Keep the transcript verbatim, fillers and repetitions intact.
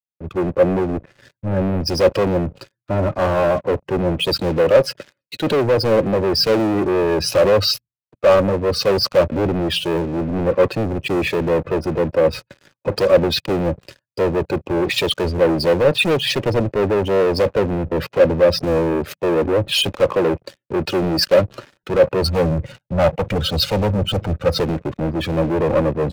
Był pan mówi między Zatoniem a Otyną przez Niedoradz. I tutaj władza Nowej Soli, starosta nowosolska, burmistrz gminy Otyn zwróciły się do prezydenta o to, aby wspólnie tego typu ścieżkę zrealizować. I oczywiście prezydent powiedział, że zapewni wkład własny w połowie. Szybka kolej trójmiejska, która pozwoli na po pierwsze swobodny przepływ pracowników między Zieloną Górą a Nową